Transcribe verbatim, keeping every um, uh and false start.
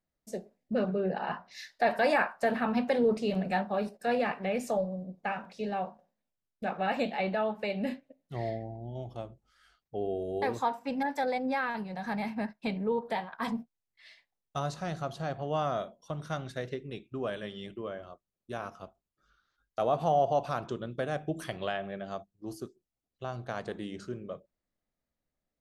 รู้สึกเบื่อเบื่อแต่ก็อยากจะทำให้เป็นรูทีนเหมือนกันเพราะก็อยากได้ทรงตามที่เราแบบว่าเห็นไอดอลเป็น อ๋อครับโอ้แต่คอร์สฟิตน่าจะเล่นยากอยู่นะคะเนี่ยเห็นรูปแต่ละอันอ่าใช่ครับใช่เพราะว่าค่อนข้างใช้เทคนิคด้วยอะไรอย่างนี้ด้วยครับยากครับแต่ว่าพอพอผ่านจุดนั้นไปได้ปุ๊บแข็งแรงเลยนะครับรู้สึกร่างกายจะดีขึ้นแบบ